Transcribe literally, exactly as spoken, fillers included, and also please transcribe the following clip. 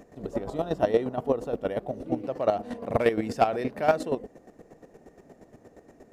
investigaciones. Ahí hay una fuerza de tarea conjunta para revisar el caso.